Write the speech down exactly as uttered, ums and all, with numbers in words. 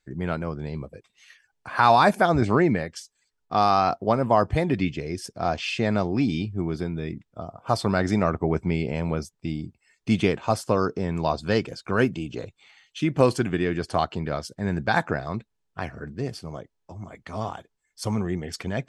You may not know the name of it. How I found this remix, uh, one of our Panda D Js, uh, Shanna Lee, who was in the uh, Hustler magazine article with me and was the D J at Hustler in Las Vegas, great D J. She posted a video just talking to us. And in the background, I heard this and I'm like, oh my God, someone remixed Connect.